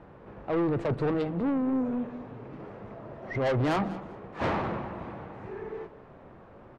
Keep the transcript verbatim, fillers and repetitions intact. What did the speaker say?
Ah oui, ça a tourné. Je reviens.